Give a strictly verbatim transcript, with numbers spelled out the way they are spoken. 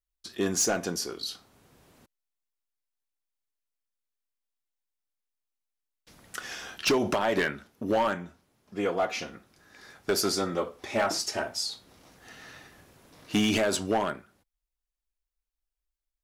in sentences. Joe Biden won the election. This is in the past tense. He has won.